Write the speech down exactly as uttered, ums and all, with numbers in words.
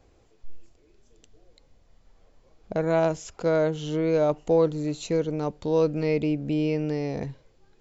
расскажи о пользе черноплодной рябины